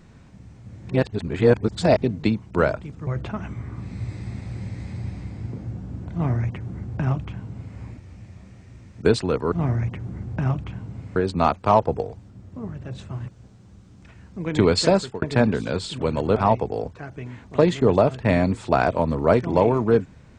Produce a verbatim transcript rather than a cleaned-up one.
Get this machine with second deep breath. Deep more time. All right, out. This liver. All right, out. Is not palpable. All right, that's fine. I'm going to, to assess for tenderness when the liver is palpable, place your left hand flat on the right lower rib.